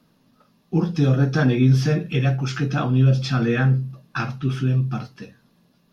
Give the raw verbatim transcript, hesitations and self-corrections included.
Urte horretan egin zen Erakusketa Unibertsalean hartu zuen parte.